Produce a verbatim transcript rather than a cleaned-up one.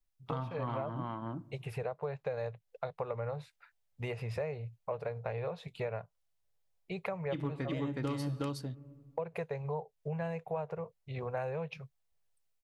doce de RAM Ajá. y quisiera pues tener ah, por lo menos dieciséis o treinta y dos siquiera y ¿Y cambiar por por qué esa tienes doce? doce? Porque tengo una de cuatro y una de ocho.